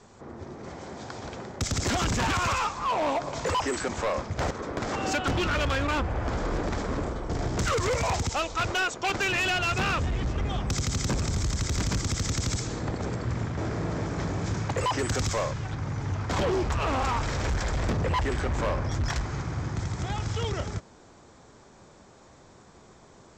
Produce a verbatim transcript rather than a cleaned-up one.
Kill confirmed. ستكون على ما يرام. القناص قتل إلى الأمام. Kill confirmed. Kill confirmed.